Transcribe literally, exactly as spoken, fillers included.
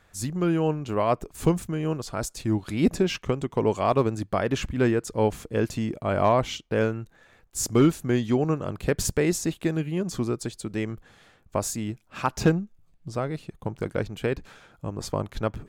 sieben Millionen, Girard fünf Millionen. Das heißt, theoretisch könnte Colorado, wenn sie beide Spieler jetzt auf L T I R stellen, zwölf Millionen an Cap Space sich generieren, zusätzlich zu dem, was sie hatten, sage ich. Kommt ja gleich ein Trade. Ähm, das waren knapp